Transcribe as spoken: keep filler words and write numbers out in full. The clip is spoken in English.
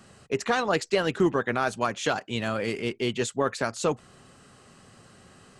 it's kind of like Stanley Kubrick and Eyes Wide Shut. You know, it, it, it just works out so